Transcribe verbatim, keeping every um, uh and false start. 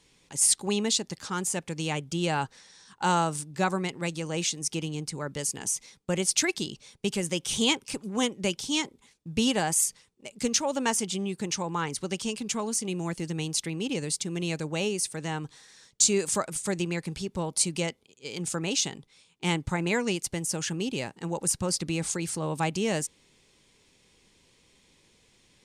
squeamish at the concept or the idea of government regulations getting into our business. But it's tricky because they can't when they can't beat us. Control the message and you control minds. Well, they can't control us anymore through the mainstream media. There's too many other ways for them to for for the American people to get information. And primarily it's been social media and what was supposed to be a free flow of ideas.